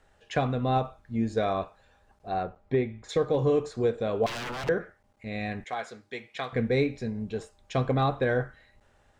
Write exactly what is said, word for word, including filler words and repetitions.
chum them up, use uh, uh, big circle hooks with a wire leader, and try some big chunking baits and just chunk them out there.